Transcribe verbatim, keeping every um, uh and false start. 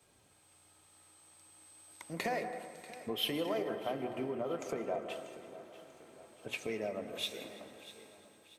Okay, we'll see you later. Time to do another fade out. Let's fade out on this thing.